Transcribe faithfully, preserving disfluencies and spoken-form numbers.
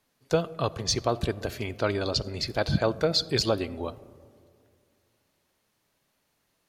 Sens dubte, el principal tret definitori de les etnicitats celtes és la llengua.